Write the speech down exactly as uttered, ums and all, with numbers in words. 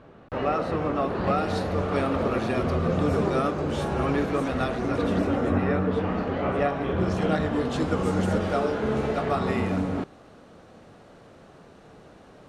Olá, sou Ronaldo Bastos, estou apoiando o projeto do Túlio Campos, é um livro de homenagem aos artistas mineiros e a renda será revertida pelo Hospital da Baleia.